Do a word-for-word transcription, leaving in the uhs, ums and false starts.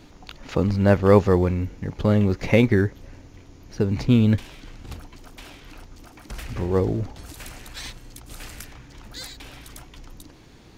Fun's never over when you're playing with Kanker seventeen. Bro.